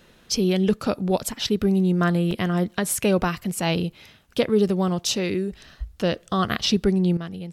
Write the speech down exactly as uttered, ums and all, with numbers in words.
and look at what's actually bringing you money. And I, I scale back and say, get rid of the one or two that aren't actually bringing you money and